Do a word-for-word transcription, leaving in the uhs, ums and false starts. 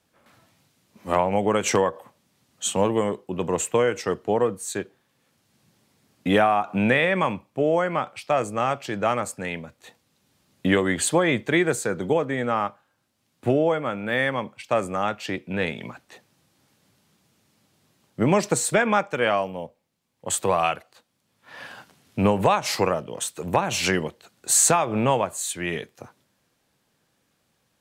Ja vam mogu reći ovako. Sam odgojen u dobrostojećoj porodici. Ja nemam pojma šta znači danas ne imati. I ovih svojih trideset godina pojma nemam šta znači ne imati. Vi možete sve materijalno ostvariti. No vašu radost, vaš život, sav novac svijeta,